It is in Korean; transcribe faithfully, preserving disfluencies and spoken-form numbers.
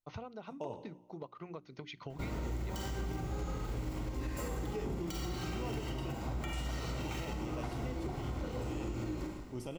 사람들 한복도 어. 입고 막 그런 것 같은데 혹시 거기는 어디야? 이게 그 중요하게 보면 우리가 시내 쪽이 있거든. 울산은